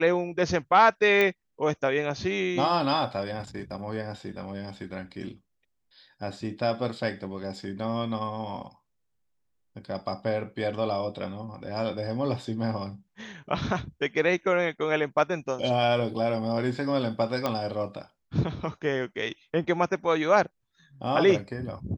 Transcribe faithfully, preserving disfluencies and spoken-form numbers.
un desempate o está bien así? No, no, está bien así, estamos bien así, estamos bien así, tranquilo. Así está perfecto, porque así no, no, capaz per- pierdo la otra, ¿no? Deja- dejémoslo así mejor. ¿Te quieres ir con el, con el empate entonces? Claro, claro, mejor irse con el empate con la derrota. Ok, ok. ¿En qué más te puedo ayudar? No, Ali, tranquilo.